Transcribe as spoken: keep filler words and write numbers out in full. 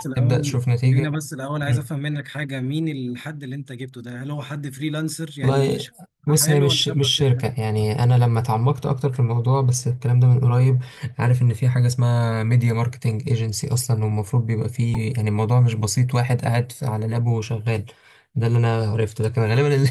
بس تبدأ الأول تشوف خلينا نتيجة. بس الأول عايز مم. أفهم منك حاجة. مين الحد اللي أنت جبته ده؟ هل هو حد فريلانسر يعني والله شغال مع بص، هي حاله، ولا مش شغال مش في شركة. شركة؟ يعني أنا لما تعمقت أكتر في الموضوع، بس الكلام ده من قريب، عارف إن في حاجة اسمها ميديا ماركتينج ايجنسي أصلا، والمفروض بيبقى فيه، يعني الموضوع مش بسيط واحد قاعد في- على لابه وشغال. ده اللي أنا عرفته، لكن غالبا